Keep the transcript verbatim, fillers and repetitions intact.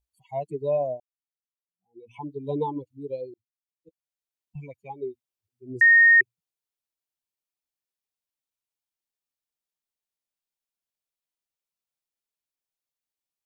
في حياتي ده يعني الحمد لله نعمة كبيرة أوي. أهلك يعني بالنسبة